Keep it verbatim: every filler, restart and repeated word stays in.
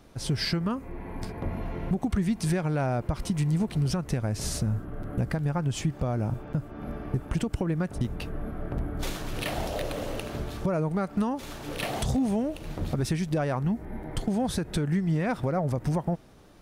à ce chemin beaucoup plus vite vers la partie du niveau qui nous intéresse. La caméra ne suit pas là. C'est plutôt problématique. Voilà, donc maintenant, trouvons... Ah ben c'est juste derrière nous. Trouvons cette lumière. Voilà, on va pouvoir